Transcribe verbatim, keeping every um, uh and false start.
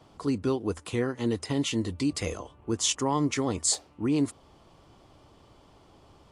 built with care and attention to detail, with strong joints, reinforced